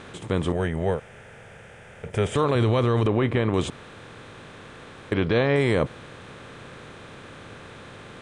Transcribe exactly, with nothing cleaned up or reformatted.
Depends on where you were. But, uh, certainly the weather over the weekend was today. Uh,